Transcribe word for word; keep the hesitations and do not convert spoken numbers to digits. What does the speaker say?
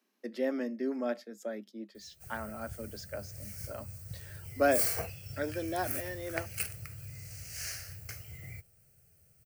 the gym and do much. It's like you just, I don't know, I feel disgusting. So, but other than that, man, you know,